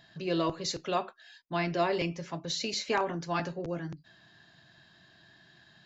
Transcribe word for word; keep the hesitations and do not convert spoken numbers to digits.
biologyske klok mei in deilingte fan persiis fjouwerentweintich oeren.